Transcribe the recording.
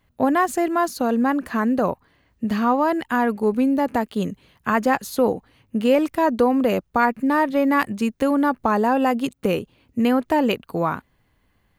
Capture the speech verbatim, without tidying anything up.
ᱚᱱᱟ ᱥᱮᱨᱢᱟ ᱥᱚᱞᱢᱚᱱ ᱠᱷᱟᱱ ᱫᱚ ᱫᱷᱟᱣᱟᱱ ᱟᱨ ᱜᱳᱵᱤᱱᱫᱟ ᱛᱟᱹᱠᱤᱱ ᱟᱡᱟᱜ ᱥᱳ ᱜᱮᱞ ᱠᱟ ᱫᱚᱢ ᱨᱮ ᱯᱟᱨᱴᱱᱟᱨ ᱨᱮᱱᱟᱜ ᱡᱤᱛᱟᱹᱣᱱᱟ ᱯᱟᱞᱟᱣ ᱞᱟᱹᱜᱤᱫ ᱛᱮᱭ ᱱᱮᱣᱛᱟ ᱞᱮᱫ ᱠᱚᱣᱟ ᱾